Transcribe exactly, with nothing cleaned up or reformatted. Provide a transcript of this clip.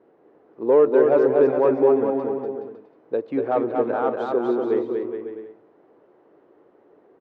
Lord, there hasn't been one moment that you haven't been absolutely